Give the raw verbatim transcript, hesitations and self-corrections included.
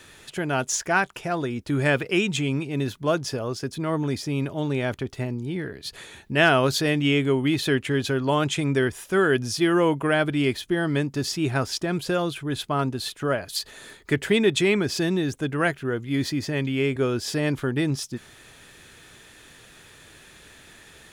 Astronaut Scott Kelly to have aging in his blood cells that's normally seen only after ten years. Now, San Diego researchers are launching their third zero-gravity experiment to see how stem cells respond to stress. Katrina Jameson is the director of U C San Diego's Sanford Institute.